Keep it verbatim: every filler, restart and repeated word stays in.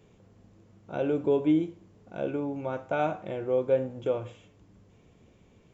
Alu Gobi Alu Matar and Rogan Josh